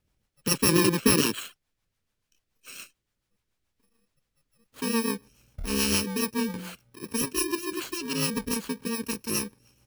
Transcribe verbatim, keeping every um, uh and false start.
Tá fazendo diferença. Foi, é, dentro, tem um grande segredo para esse tempo aqui.